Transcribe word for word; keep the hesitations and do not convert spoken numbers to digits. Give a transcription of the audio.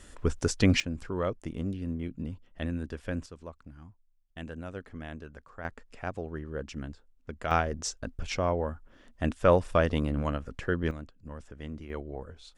with distinction throughout the Indian Mutiny and in the defense of Lucknow, and another commanded the crack cavalry regiment, the Guides, at Peshawar, and fell fighting in one of the turbulent North of India wars.